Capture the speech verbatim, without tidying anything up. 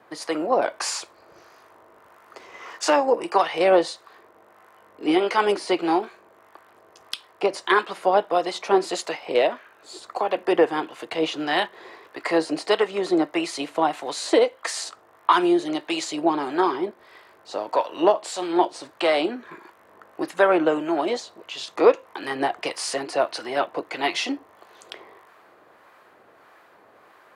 this thing works. So what we got here is the incoming signal gets amplified by this transistor here. It's quite a bit of amplification there, because instead of using a B C five forty-six, I'm using a B C one oh nine. So I've got lots and lots of gain with very low noise, which is good, and then that gets sent out to the output connection.